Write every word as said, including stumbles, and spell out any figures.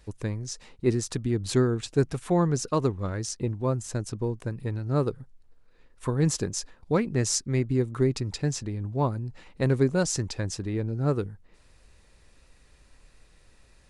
things, it is to be observed that the form is otherwise in one sensible than in another. For instance, whiteness may be of great intensity in one, and of a less intensity in another.